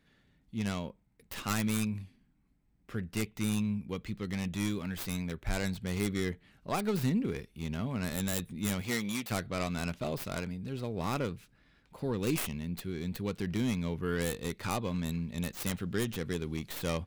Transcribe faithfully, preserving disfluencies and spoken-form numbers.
you know, timing, predicting what people are going to do, understanding their patterns, behavior. A lot goes into it, you know, and I, and I, you know, hearing you talk about on the N F L side, I mean, there's a lot of correlation into into what they're doing over at, at Cobham and, and at Stamford Bridge every other week. So